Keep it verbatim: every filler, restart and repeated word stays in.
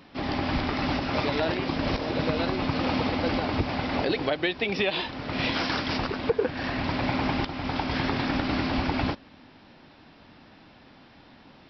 I like vibrating here.